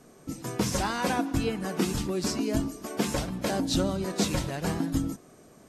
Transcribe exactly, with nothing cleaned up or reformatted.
Sarà piena di poesia, tanta gioia ci darà.